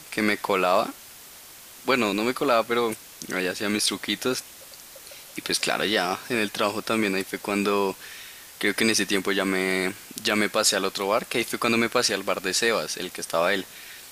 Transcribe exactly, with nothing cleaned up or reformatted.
que me colaba. Bueno, no me colaba, pero allá hacía mis truquitos. Y pues claro, ya en el trabajo también, ahí fue cuando, creo que en ese tiempo ya me, ya me pasé al otro bar, que ahí fue cuando me pasé al bar de Sebas, el que estaba él.